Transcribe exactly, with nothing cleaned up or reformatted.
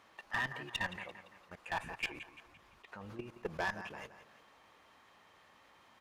Anti-tantrum McCafferty to complete the band line.